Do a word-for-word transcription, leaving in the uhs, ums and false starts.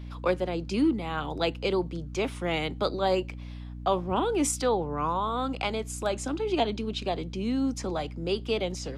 or that I do now, like, it'll be different. But like, a wrong is still wrong, and it's like sometimes you got to do what you got to do to like make it and survive.